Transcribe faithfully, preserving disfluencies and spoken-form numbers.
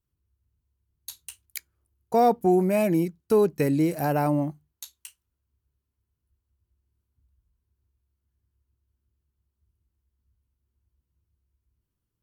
Kọ́ọ̀pù mẹ́rin tò tẹ̀lé ara wọn.